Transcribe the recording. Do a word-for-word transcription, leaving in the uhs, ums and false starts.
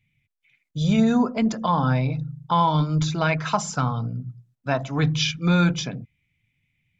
You and I aren't like Hassan, that rich merchant.